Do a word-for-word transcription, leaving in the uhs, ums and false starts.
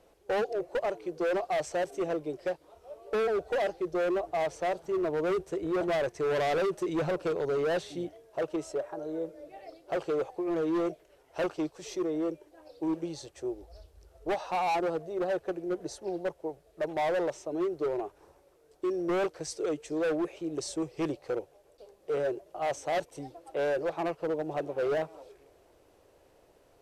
oo uu ku arki doono aasaartii halganka oo uu ku arki doono aasaartii nabadeynta iyo maaragtay walaalaynta iyo halkay odayaashii halkay seexanayeen halkay wax ku cunayeen halkay ku shirayeen uu dhiisa joogo waxa aanu hadii ilaahay ka dhigno dhismuhu markuu dhamaado la sameyn doona in meel kasto ay joogaan wixii la soo heli karo een aasaartii een waxaan halkan uga mahadnaqayaa